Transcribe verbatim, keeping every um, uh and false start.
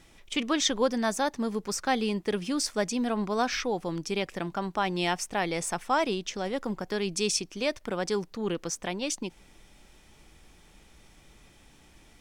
Чуть больше года назад мы выпускали интервью с Владимиром Балашовым, директором компании «Австралия Сафари» и человеком, который десять лет проводил туры по стране с